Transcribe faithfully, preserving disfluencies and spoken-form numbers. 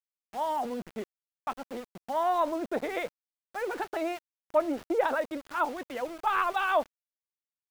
พ่อมึงสิปกติพ่อมึงสิไม่ปกติคนที่อะไรกินข้าวก๋วยเตี๋ยวบ้าเปล่า